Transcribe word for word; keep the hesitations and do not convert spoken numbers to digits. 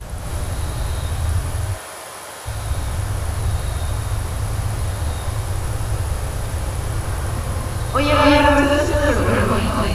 Oye,